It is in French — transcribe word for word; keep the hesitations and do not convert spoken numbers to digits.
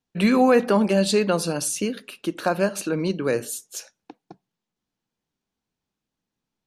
Le duo est engagé dans un cirque qui traverse le Midwest.